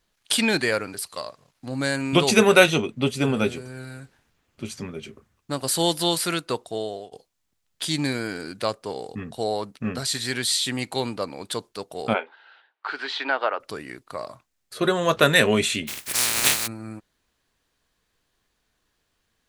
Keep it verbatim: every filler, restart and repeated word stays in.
絹でやるんですか？木綿どっちで豆腐で。も大丈夫。どっちでへも大丈夫。え。どっちでも大丈夫。なんか想像するとこう、絹だとうん。こう、うん。だし汁染み込んだのをちょっとこう、はい。崩しながらというか。それもまたね、美味しい。うん。